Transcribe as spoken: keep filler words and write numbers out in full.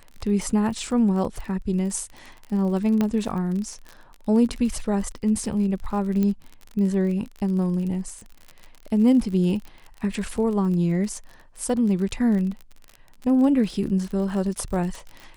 to be snatched from wealth, happiness, and a loving mother's arms, only to be thrust instantly into poverty, misery, and loneliness, and then to be, after four long years, suddenly returned. No wonder Houghtonsville held its breath